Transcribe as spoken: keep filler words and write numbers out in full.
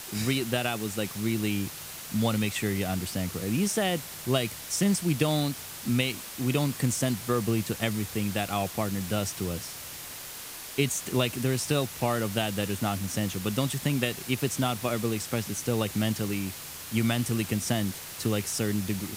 re that I was like really want to make sure you understand correctly. You said like since we don't make we don't consent verbally to everything that our partner does to us, it's like there's still part of that that is not consensual. But don't you think that if it's not verbally expressed, it's still like mentally you mentally consent to like certain degree